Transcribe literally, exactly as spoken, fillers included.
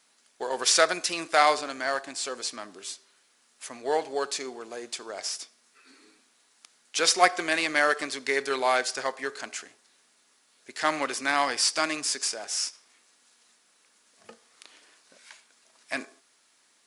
where over seventeen thousand American service members from World War Two were laid to rest. Just like the many Americans who gave their lives to help your country become what is now a stunning success. And